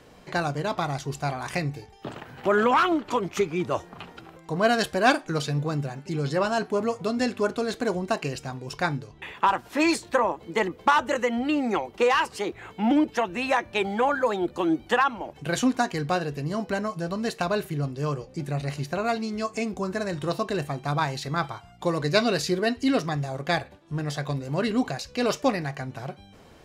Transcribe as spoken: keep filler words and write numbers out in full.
calavera para asustar a la gente. ¡Pues lo han conseguido! Como era de esperar, los encuentran y los llevan al pueblo donde el tuerto les pregunta qué están buscando. Al registro del padre del niño, que hace muchos días que no lo encontramos. Resulta que el padre tenía un plano de donde estaba el filón de oro, y tras registrar al niño encuentran el trozo que le faltaba a ese mapa, con lo que ya no les sirven y los manda a ahorcar, menos a Condemor y Lucas, que los ponen a cantar.